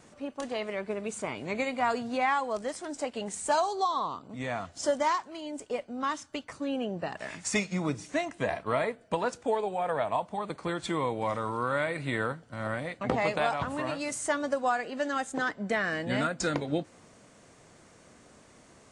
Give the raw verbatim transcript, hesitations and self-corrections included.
People, David, are going to be saying, they're going to go, yeah, well, this one's taking so long. Yeah. So that means it must be cleaning better. See, you would think that, right? But let's pour the water out. I'll pour the Clear two oh water right here. All right. Okay. We'll put that well, out I'm going to use some of the water, even though it's not done. You're not done, but we'll.